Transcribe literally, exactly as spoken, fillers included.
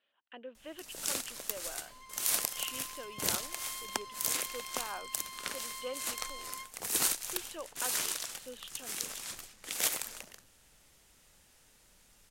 and a vivid conscious they were. She so young, so beautiful, so proud, so gently cool. He so ugly, so stunted.